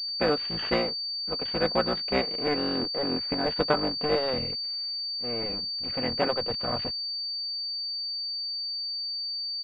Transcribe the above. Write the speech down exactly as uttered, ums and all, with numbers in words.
pero sí sé, lo que sí recuerdo es que el, el final es totalmente eh, diferente a lo que te estabas